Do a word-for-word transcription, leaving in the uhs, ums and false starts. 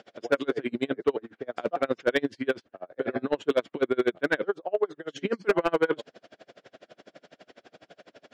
hacerle seguimiento a transferencias, pero no se las puede detener. Siempre va a haber